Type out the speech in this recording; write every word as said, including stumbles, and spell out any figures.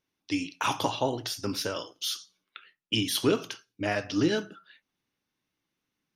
The Alcoholics Themselves, E. Swift, Mad Lib,